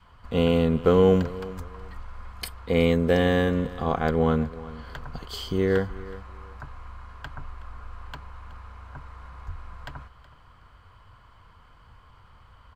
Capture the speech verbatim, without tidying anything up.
and boom, and then I'll add one like here.